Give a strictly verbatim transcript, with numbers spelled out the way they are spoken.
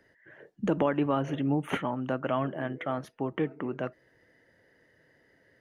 The body was removed from the ground and transported to the